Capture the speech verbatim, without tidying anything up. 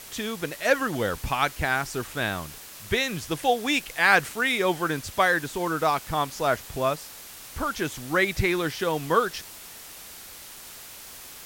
YouTube, and everywhere podcasts are found. Binge the full week ad-free over at inspireddisorder.com slash plus. Purchase Ray Taylor Show merch